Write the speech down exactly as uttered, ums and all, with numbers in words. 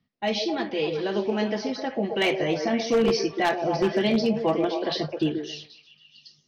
Així mateix, la documentació està completa i s'han sol·licitat els diferents informes preceptius.